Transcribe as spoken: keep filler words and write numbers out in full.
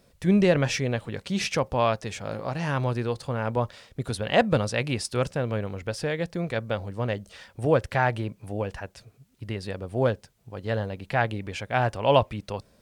tündérmesének, hogy a kis csapat és a, a Real Madrid otthonába, miközben ebben az egész történetben, amiről most beszélgetünk, ebben, hogy van egy volt ká gé bé, volt, hát idézőjelben volt, vagy jelenlegi ká gé bések által alapított